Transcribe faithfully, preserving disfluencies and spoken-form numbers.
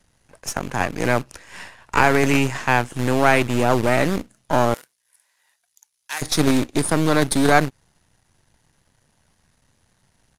sometime, you know. I really have no idea when, or actually if I'm gonna do that.